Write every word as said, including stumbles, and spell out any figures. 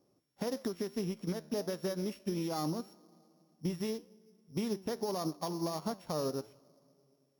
Her köşesi hikmetle bezenmiş dünyamız bizi bir tek olan Allah'a çağırır.